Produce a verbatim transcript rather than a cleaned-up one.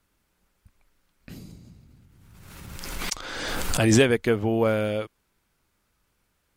Allez-y avec vos... Euh